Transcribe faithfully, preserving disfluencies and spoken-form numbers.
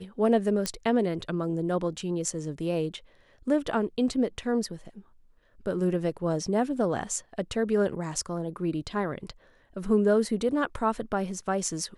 one of the most eminent among the noble geniuses of the age, lived on intimate terms with him. But Ludovic was, nevertheless, a turbulent rascal and a greedy tyrant, of whom those who did not profit by his vices